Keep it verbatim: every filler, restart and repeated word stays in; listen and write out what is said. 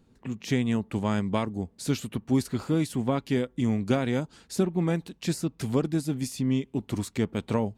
изключение от това ембарго. Същото поискаха и Словакия и Унгария с аргумент, че са твърде зависими от руския петрол.